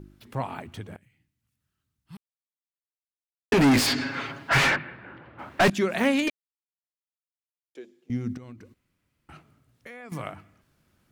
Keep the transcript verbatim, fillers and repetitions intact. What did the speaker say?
Pride today. At your age, you don't ever